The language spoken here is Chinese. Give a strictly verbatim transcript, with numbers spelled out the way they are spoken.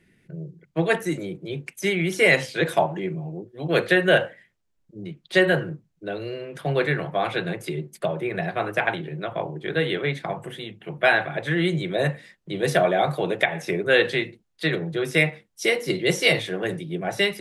嗯，不过基你你基于现实考虑嘛，我如果真的你真的能通过这种方式能解搞定男方的家里人的话，我觉得也未尝不是一种办法。至于你们你们小两口的感情的这这种，就先先解决现实问题嘛，先